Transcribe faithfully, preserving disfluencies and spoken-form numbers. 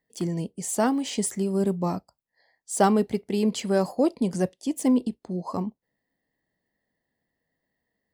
и самый счастливый рыбак, самый предприимчивый охотник за птицами и пухом.